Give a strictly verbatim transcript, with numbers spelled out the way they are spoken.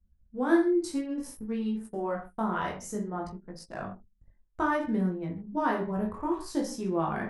One, two, three, four, five, said Monte Cristo. Five million. Why, what a crossness you are!